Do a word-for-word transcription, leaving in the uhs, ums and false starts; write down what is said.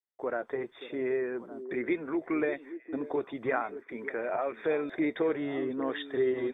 Deci, privind lucrurile în cotidian, fiindcă altfel scriitorii noștri